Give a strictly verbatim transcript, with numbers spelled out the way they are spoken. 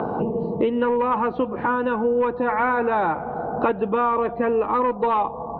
إن الله سبحانه وتعالى قد بارك الأرض